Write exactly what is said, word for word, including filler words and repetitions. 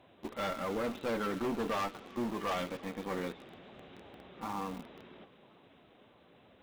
a, a website or a Google Doc, Google Drive, I think is what it is. Um,